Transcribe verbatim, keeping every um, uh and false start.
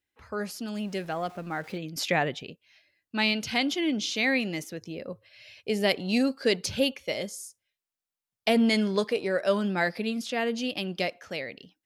personally develop a marketing strategy. My intention in sharing this with you is that you could take this and then look at your own marketing strategy and get clarity.